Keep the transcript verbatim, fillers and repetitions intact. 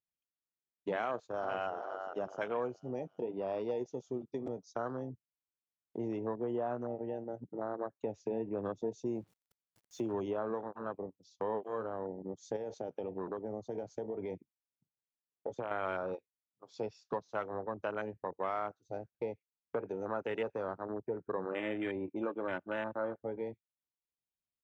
Ya, o sea, ya se acabó el semestre, ya ella hizo su último examen y dijo que ya no había na- nada más que hacer. Yo no sé si, si voy y hablo con la profesora o no sé, o sea, te lo juro que no sé qué hacer porque, o sea, no sé, o sea, cómo contarle a mis papás, tú sabes que perder una materia te baja mucho el promedio y, y lo que más me da rabia fue que